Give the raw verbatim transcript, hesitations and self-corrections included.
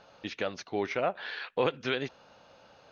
nicht ganz koscher. Und wenn ich